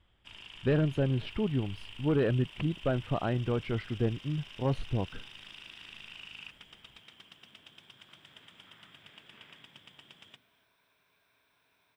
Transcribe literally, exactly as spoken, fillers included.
Während seines Studiums wurde er Mitglied beim Verein Deutscher Studenten Rostock.